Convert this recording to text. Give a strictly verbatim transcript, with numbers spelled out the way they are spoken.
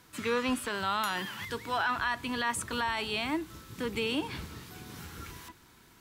Grooming salon. Ito po ang ating last client today.